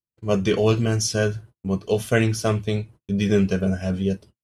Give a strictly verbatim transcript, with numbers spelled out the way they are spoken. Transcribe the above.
But the old man said about offering something he didn't even have yet.